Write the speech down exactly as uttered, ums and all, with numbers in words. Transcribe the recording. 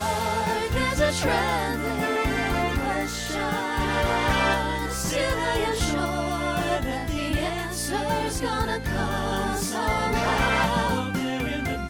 跟着传的晚上，写了又说 that the answer's gonna come somehow.